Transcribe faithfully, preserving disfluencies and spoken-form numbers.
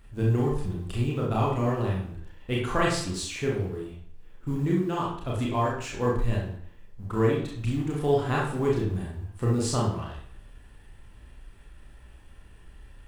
The Northmen came about our land, a Christless chivalry, who knew not of the arch or pen, great, beautiful, half-witted men from the sunrise.